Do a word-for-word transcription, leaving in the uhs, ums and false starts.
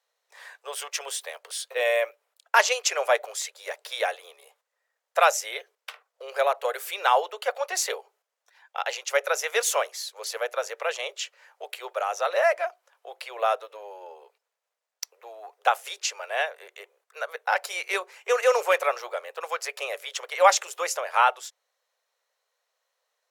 nos últimos tempos. É, a gente não vai conseguir aqui, Aline, trazer um relatório final do que aconteceu. A gente vai trazer versões. Você vai trazer pra gente o que o Braz alega, o que o lado do, do da vítima, né? Aqui, eu, eu, eu não vou entrar no julgamento, eu não vou dizer quem é vítima, eu acho que os dois estão errados.